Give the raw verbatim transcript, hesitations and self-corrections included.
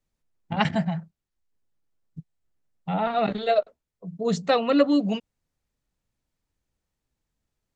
हाँ हाँ, मतलब पूछता हूँ, मतलब वो घूम